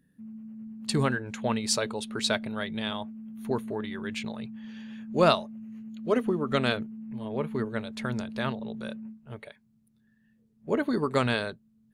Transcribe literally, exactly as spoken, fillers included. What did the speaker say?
two hundred twenty cycles per second right now, four forty originally. Well, what if we were going to, well, what if we were going to turn that down a little bit? Okay. What if we were going to